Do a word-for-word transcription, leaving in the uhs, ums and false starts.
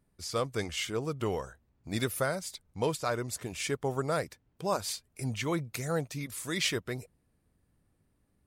Something she'll adore. Need it fast? Most items can ship overnight. Plus, enjoy guaranteed free shipping